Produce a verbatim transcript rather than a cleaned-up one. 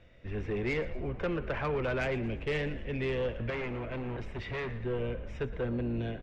الجزائرية، وتم التحول على أي المكان اللي بينوا أن استشهاد ستة من